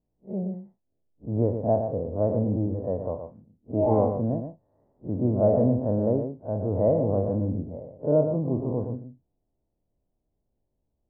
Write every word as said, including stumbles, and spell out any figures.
Yes, that's it. Vitamin D is a type of option है, क्योंकि vitamin sunlight जो है विटामिन डी है। चलो अब तुम पूछो क्वेश्चन।